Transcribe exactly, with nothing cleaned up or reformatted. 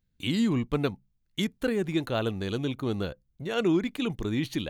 ഈ ഉൽപ്പന്നം ഇത്രയധികം കാലം നിലനിൽക്കുമെന്ന് ഞാൻ ഒരിക്കലും പ്രതീക്ഷിച്ചില്ല.